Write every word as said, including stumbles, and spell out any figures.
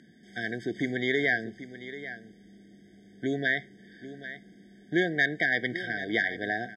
อ่านหนังสือพิมพ์วันนี้หรือยังพิมพ์วันนี้หรือยังรู้ไหมรู้ไหมเรื่องนั้นกลายเป็นข่าวใหญ่ไปแล้ว